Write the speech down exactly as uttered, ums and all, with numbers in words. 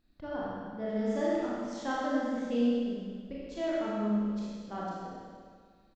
Todd, the result of the struggle is the same thing, picture or no picture, logical.